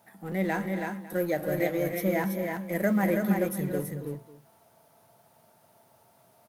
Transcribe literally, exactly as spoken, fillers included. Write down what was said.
Honela, Troiako errege etxea Erromarekin lotzen du.